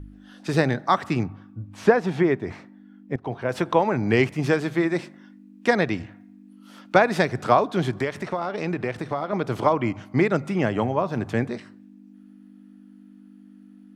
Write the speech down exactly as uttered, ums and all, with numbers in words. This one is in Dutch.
Ze zijn in achttien zesenveertig in het congres gekomen, in negentien zesenveertig Kennedy. Beiden zijn getrouwd toen ze dertig waren, in de dertig waren, met een vrouw die meer dan tien jaar jonger was, in de twintig.